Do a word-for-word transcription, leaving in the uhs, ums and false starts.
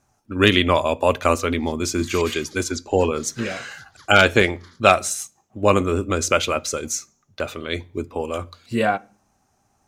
really not our podcast anymore. This is George's. This is Paula's. Yeah. And I think that's one of the most special episodes, definitely, with Paula. Yeah.